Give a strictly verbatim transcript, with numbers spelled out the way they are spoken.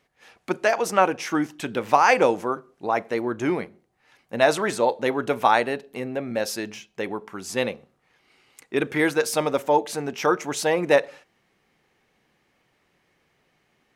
But that was not a truth to divide over like they were doing. And as a result, they were divided in the message they were presenting. It appears that some of the folks in the church were saying that